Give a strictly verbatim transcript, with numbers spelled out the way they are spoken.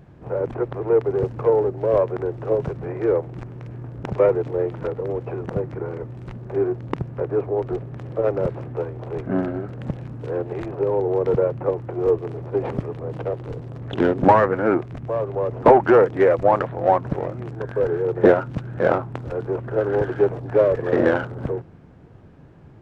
I took the liberty of calling Marvin and talking to him quite at length. I don't want you to think that I did it. I just wanted to find out some things. See? Mm-hmm. And he's the only one that I talked to other than officials of my company. Yeah, Marvin who? Marvin Watson. Oh, good. Yeah, wonderful, wonderful. He's my buddy. Yeah, yeah. I just kind of wanted to get some guidelines. Yeah. So